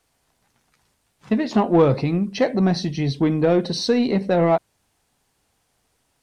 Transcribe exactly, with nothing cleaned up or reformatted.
If it's not working, check the Messages window to see if there are